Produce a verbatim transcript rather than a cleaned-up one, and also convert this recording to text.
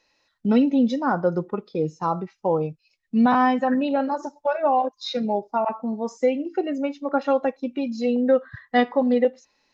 Não entendi nada do porquê, sabe, foi. Mas amiga, nossa, foi ótimo falar com você. Infelizmente meu cachorro tá aqui pedindo, eh, comida, eu preciso